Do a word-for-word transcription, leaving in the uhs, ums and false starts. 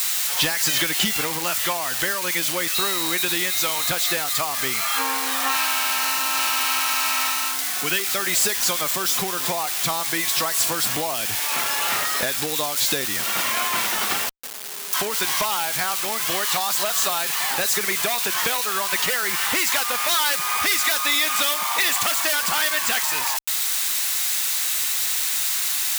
Jackson's going to keep it over left guard, barreling his way through into the end zone. Touchdown, Tom Bean. With eight thirty-six on the first quarter clock, Tom Bean strikes first blood at Bulldog Stadium. Fourth and five, Howe going for it, toss left side. That's going to be Dalton Felder on the carry. He's got the five, he's got the end zone. It is touchdown time in Texas.